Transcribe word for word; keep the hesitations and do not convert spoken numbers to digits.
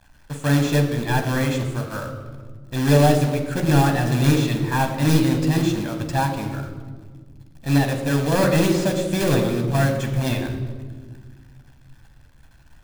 friendship and admiration for her, and realized that we could not, as a nation, have any intention of attacking her, and that if there were any such feeling on the part of Japan,